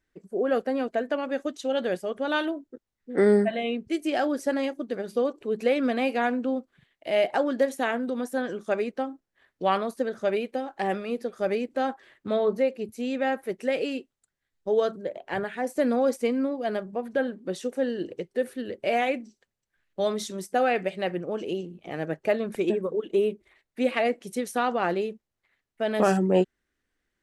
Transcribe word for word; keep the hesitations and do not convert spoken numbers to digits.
في اولى وثانيه وثالثه ما بياخدش ولا دراسات ولا علوم. امم فلما يبتدي اول سنه ياخد دراسات وتلاقي المناهج عنده، آه، اول درس عنده مثلا الخريطه وعناصر الخريطه، اهميه الخريطه، مواضيع كتيره، فتلاقي هو انا حاسه ان هو سنه، انا بفضل بشوف ال- الطفل قاعد هو مش مستوعب احنا بنقول ايه، انا بتكلم في ايه، بقول ايه، في حاجات كتير صعبه عليه. فانا ش- فاهمك.